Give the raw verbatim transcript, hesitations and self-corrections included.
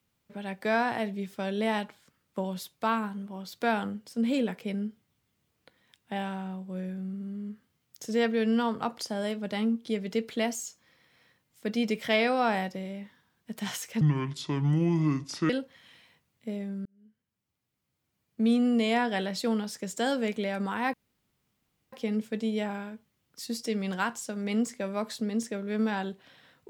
der gør, at vi får lært vores barn, vores børn, sådan helt at kende. Og, øh, så det er jeg blevet enormt optaget af, hvordan giver vi det plads? Fordi det kræver, at, øh, at der skal noget tålmodighed til. Øh, mine nære relationer skal stadigvæk lære mig at kende, fordi jeg synes, det er min ret som menneske og voksen menneske at blive ved med at